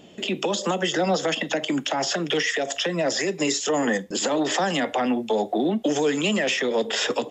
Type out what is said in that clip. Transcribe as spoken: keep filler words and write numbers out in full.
Wielki Post ma być dla nas właśnie takim czasem doświadczenia z jednej strony zaufania Panu Bogu, uwolnienia się od, od